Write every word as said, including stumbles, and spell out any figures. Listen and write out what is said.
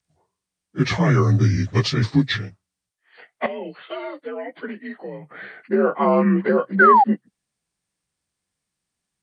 It's higher in the, let's say, food chain. Oh, uh, they're all pretty equal. They're, um, they're, there's,